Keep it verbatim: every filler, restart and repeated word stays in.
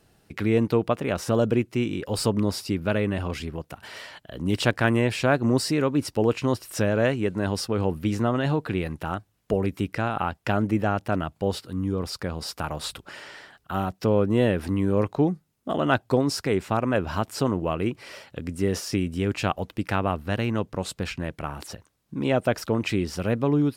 klientov patria celebrity i osobnosti verejného života. Nečakane však musí robiť spoločnosť dcére jedného svojho významného klienta, politika a kandidáta na post newyorského starostu. A to nie v New Yorku, ale na konskej farme v Hudson Valley, kde si dievča odpikáva verejno prospešné práce. Mia tak skončí s rebelujúcim